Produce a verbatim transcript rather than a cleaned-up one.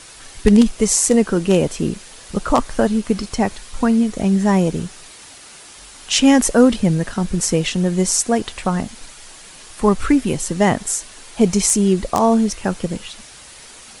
Beneath this cynical gaiety, Lecoq thought he could detect poignant anxiety. Chance owed him the compensation of this slight triumph, for previous events had deceived all his calculations.